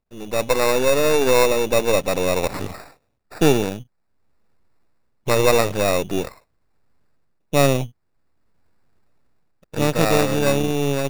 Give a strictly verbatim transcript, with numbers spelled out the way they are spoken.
minta apa namanya gue udah minta berapa luar masih hmm malah langsung audio nah nah satu lagi